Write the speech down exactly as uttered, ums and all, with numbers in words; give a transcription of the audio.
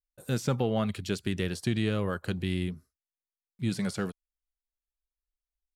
A simple one could just be Data Studio, or it could be using a service